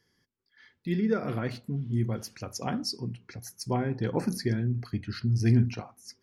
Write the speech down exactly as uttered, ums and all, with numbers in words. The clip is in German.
Die Lieder erreichten jeweils Platz eins und Platz zwei der offiziellen britischen Singlecharts.